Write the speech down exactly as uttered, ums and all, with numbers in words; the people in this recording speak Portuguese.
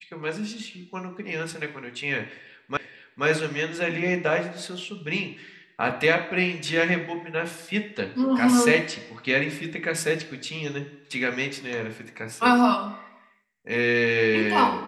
Acho que eu mais assisti quando criança, né? Quando eu tinha mais, mais ou menos ali a idade do seu sobrinho. Até aprendi a rebobinar fita, uhum. cassete, porque era em fita cassete que eu tinha, né? Antigamente, né? Era fita cassete. Uhum. É... Então,